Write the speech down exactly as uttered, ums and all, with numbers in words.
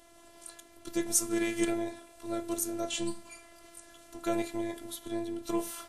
Опитахме се да реагираме по най-бързия начин. Поканихме господин Димитров